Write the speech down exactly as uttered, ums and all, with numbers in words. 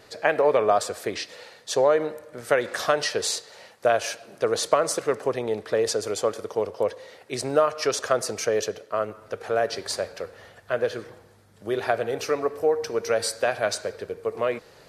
and other loss of fish. So I'm very conscious that the response that we're putting in place as a result of the Code of Cut is not just concentrated on the pelagic sector, and that it will have an interim report to address that aspect of it. But my